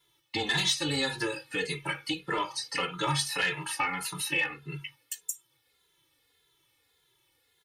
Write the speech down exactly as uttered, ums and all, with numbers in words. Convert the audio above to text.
Dy nijssteleafde wurdt yn praktyk brocht troch it gastfrij ûntfangen fan frjemden.